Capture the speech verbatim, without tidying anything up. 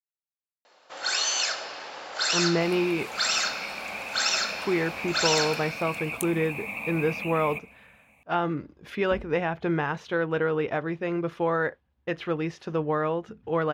And many queer people, myself included, in this world, um, feel like they have to master literally everything before it's released to the world, or like